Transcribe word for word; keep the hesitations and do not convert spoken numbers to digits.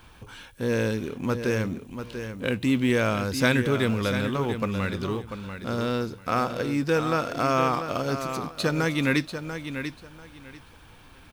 ಮತ್ತು T ಬಿಯ ಸ್ಯಾನಿಟೋರಿಯಂಗಳನ್ನೆಲ್ಲ open ಮಾಡಿದರು. ಇದೆಲ್ಲ ಚೆನ್ನಾಗಿ ನಡಿ ಚೆನ್ನಾಗಿ ನಡಿ